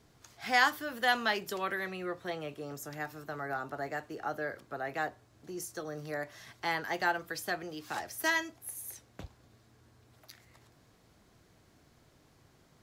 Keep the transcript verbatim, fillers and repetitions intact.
Half of them, my daughter and me were playing a game, so half of them are gone, but I got the other, but I got these still in here, and I got them for seventy-five cents.